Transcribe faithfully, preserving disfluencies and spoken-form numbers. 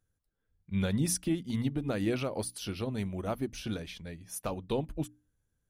"Na niskiej i niby na jeża ostrzyżonej murawie przyleśnej stał dąb us...